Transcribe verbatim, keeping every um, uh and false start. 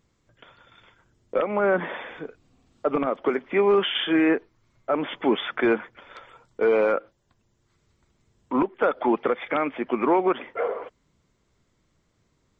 Am adunat colectivul și am spus că uh, lupta cu traficanții cu droguri